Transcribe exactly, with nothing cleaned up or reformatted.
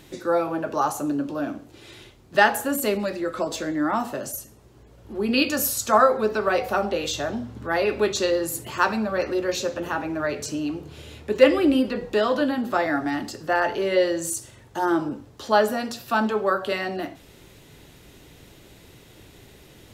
to grow and to blossom and to bloom. That's the same with your culture in your office. We need to start with the right foundation, right? Which is having the right leadership and having the right team. But then we need to build an environment that is um, pleasant, fun to work in,